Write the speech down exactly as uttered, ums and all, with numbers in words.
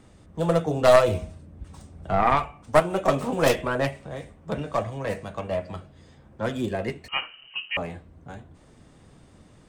nhưng mà nó cùng đời. Đó, Vân nó còn không lệch mà đây. Đấy, Vân nó còn không lệch mà còn đẹp mà. Nói gì là đít rồi. Đấy.